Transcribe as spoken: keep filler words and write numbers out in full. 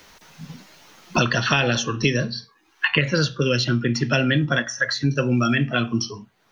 Pel que fa a les sortides, aquestes es produeixen principalment per extraccions de bombament per al consum.